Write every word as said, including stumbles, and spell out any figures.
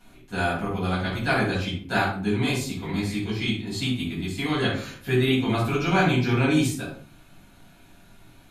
da, proprio dalla capitale, da Città del Messico, Mexico City, che dir si voglia, Federico Mastrogiovanni, giornalista